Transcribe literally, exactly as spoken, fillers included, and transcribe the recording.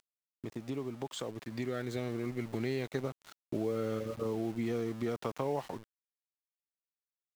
بتديله بالبوكس او بتديله يعني زي ما بنقول بالبنيه كده وبيتطوح